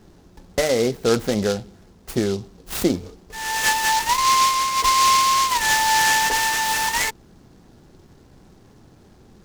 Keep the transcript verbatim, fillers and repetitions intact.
A, third finger, to C.